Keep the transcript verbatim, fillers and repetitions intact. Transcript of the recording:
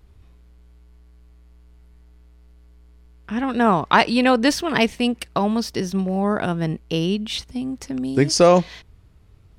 I don't know. I you know, this one I think almost is more of an age thing to me. Think so?